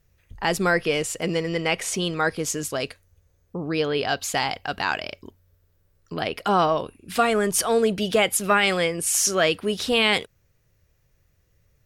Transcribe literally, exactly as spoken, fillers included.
as Marcus, and then in the next scene, Marcus is, like, really upset about it. Like, oh, violence only begets violence. Like, we can't...